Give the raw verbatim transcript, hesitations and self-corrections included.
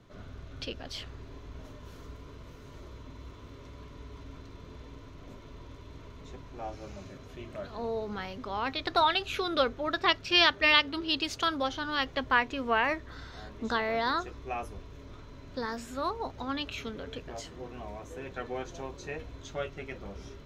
ঠিক আছে। ও মাই গড, এটা তো অনেক সুন্দর। পুরো থাকছে আপনার একদম হিট স্টোন বসানো একটা পার্টি ওয়্যার গাড়া প্লাজো। প্লাজো অনেক সুন্দর। ঠিক আছে, এটা বয়সটা হচ্ছে ছয় থেকে দশ।